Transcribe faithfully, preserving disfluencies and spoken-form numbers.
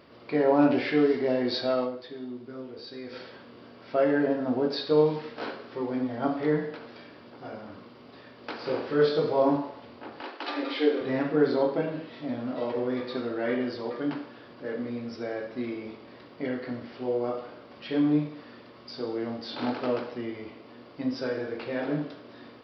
Okay, I wanted to show you guys how to build a safe fire in the wood stove for when you're up here. Um, so first of all, make sure the damper is open and all the way to the right is open. That means that the air can flow up chimney so we don't smoke out the inside of the cabin.